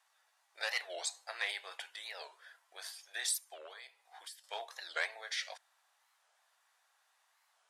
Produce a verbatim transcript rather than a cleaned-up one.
that it was unable to deal with this boy who spoke the language of